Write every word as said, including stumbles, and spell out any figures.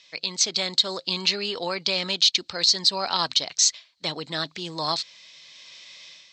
incidental injury or damage to persons or objects that would not be lawful